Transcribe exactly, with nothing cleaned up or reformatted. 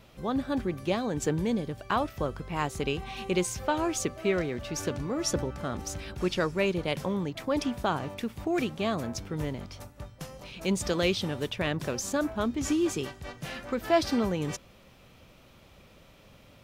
one hundred gallons a minute of outflow capacity, it is far superior to submersible pumps, which are rated at only twenty-five to forty gallons per minute. Installation of the Tramco sump pump is easy. Professionally installed